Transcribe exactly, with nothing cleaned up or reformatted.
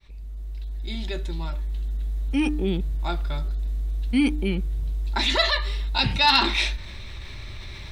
Ильга, ты Мар. Mm-mm. А как? Mm-mm. А как?